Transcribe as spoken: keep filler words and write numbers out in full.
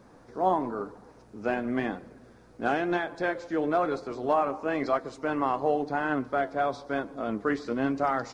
stronger than men. Now in that text you'll notice there's a lot of things. I could spend my whole time, in fact Hal spent and preached an entire